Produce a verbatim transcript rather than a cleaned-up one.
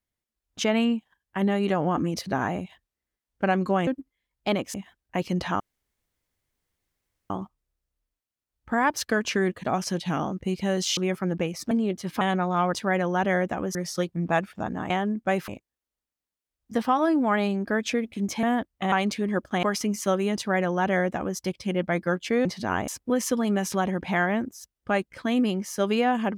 Jenny, I know you don't want me to die, but I'm going to, and ex- I can tell. Perhaps Gertrude could also tell, because she was from the basement needed to find and allow her to write a letter that was asleep in bed for that night. And by fate. The following morning, Gertrude continued and fine-tuned her plan, forcing Sylvia to write a letter that was dictated by Gertrude to die. Explicitly misled her parents by claiming Sylvia had